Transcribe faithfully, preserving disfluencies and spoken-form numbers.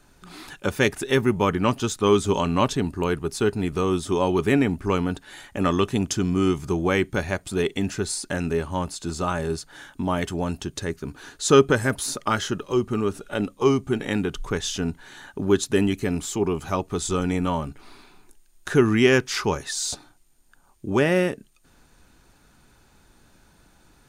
affects everybody, not just those who are not employed, but certainly those who are within employment and are looking to move the way perhaps their interests and their heart's desires might want to take them. So perhaps I should open with an open-ended question, which then you can sort of help us zone in on. Career choice. Where